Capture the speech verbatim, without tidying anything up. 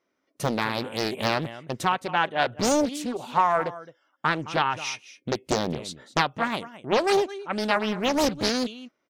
to nine a m and talked about uh, being too hard on Josh McDaniels. Now, Brian, really? I mean, are we really being